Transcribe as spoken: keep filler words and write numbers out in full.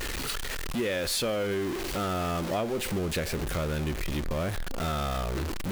Yeah, so um, I watch more Jacksepticeye than I do PewDiePie. Um,